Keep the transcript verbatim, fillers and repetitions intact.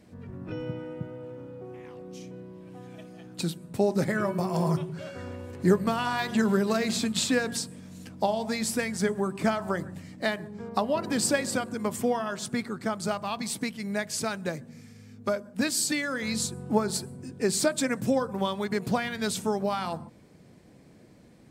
Just pulled the hair on my arm. Your mind, your relationships, all these things that we're covering. And I wanted to say something before our speaker comes up. I'll be speaking next Sunday. But this series was is such an important one. We've been planning this for a while.